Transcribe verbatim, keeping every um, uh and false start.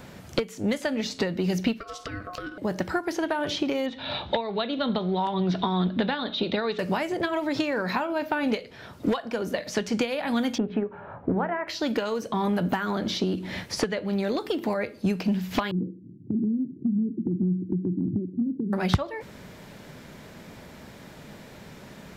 It's misunderstood because people what the purpose of the balance sheet is or what even belongs on the balance sheet. They're always like, why is it not over here? How do I find it? What goes there? So today I want to teach you what actually goes on the balance sheet so that when you're looking for it, you can find it. Over my shoulder.